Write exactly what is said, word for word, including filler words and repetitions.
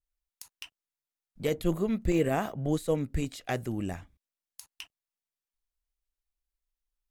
Jatug mpira buso mpich adhula.